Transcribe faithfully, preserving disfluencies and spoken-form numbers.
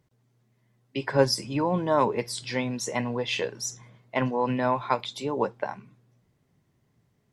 Because you'll know its dreams and wishes, and will know how to deal with them.